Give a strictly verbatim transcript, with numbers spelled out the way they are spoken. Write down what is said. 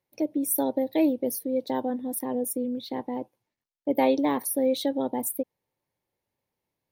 بی‌سابقه‌ای به سوی جوانها سرازیر می‌شود به دلیل افزایش وابستگی